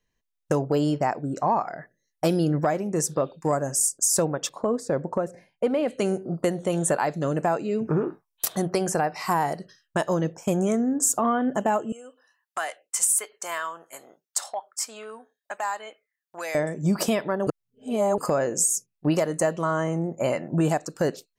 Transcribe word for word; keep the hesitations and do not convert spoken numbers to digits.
the way that we are. I mean, writing this book brought us so much closer because it may have thing, been things that I've known about you mm-hmm. and things that I've had my own opinions on about you, but to sit down and talk to you about it where you can't run away yeah, because we got a deadline and we have to put